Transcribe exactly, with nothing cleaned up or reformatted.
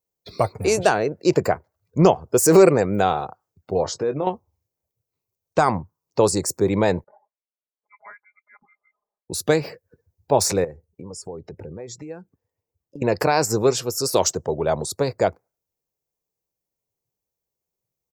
Пак не и, да, и, и така. Но да се върнем на площа едно. Там този експеримент успех, после има своите премеждия и накрая завършва с още по-голям успех, както